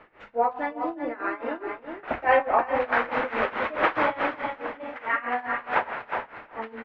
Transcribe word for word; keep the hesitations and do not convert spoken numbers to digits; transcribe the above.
one ninety-nine. Guys, also